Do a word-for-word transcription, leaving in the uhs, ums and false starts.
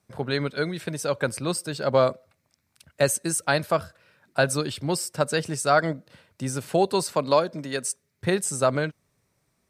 Problem mit. Irgendwie finde ich es auch ganz lustig, aber es ist einfach, also ich muss tatsächlich sagen, diese Fotos von Leuten, die jetzt Pilze sammeln,